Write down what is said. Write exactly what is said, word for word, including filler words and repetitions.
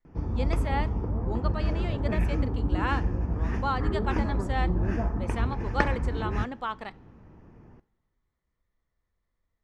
என்ன சார், உங்க பையனையும் இங்க தான் சேர்த்திருக்கீங்களா? ரொம்ப அதிக கட்டணம் சார். பேசாம புகார் அளிச்சிடலாமான்னு பாக்குறேன்.